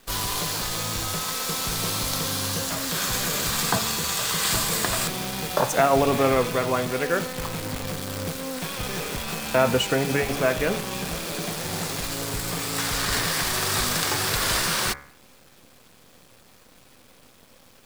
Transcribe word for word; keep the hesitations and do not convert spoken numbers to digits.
Let's add a little bit of red wine vinegar. Add the string beans back in.